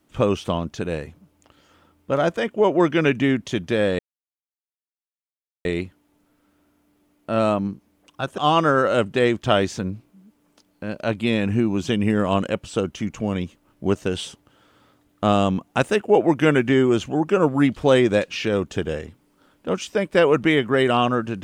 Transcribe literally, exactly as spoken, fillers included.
post on today. But I think what we're going to do today, um, I th- honor of Dave Tyson, uh, again, who was in here on episode two twenty with us. Um, I think what we're going to do is we're going to replay that show today. Don't you think that would be a great honor to